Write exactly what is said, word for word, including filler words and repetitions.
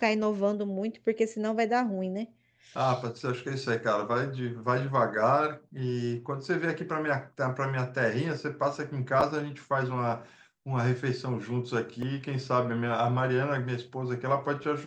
ficar inovando muito, porque senão vai dar ruim, né? Ah, Patrícia, acho que é isso aí, cara. Vai, de, vai devagar e quando você vier aqui para minha, para minha terrinha, você passa aqui em casa, a gente faz uma, uma refeição juntos aqui. Quem sabe a, minha, a Mariana, minha esposa aqui, ela pode te ajudar.